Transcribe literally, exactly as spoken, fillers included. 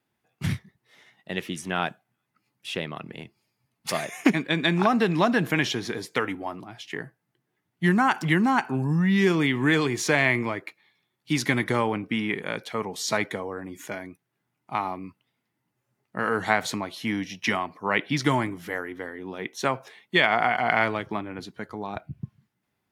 And if he's not, shame on me. But and, and, and London London finishes as thirty-one last year. You're not you're not really really saying like he's going to go and be a total psycho or anything, um, or have some like huge jump, right? He's going very very late. So yeah, I, I like London as a pick a lot.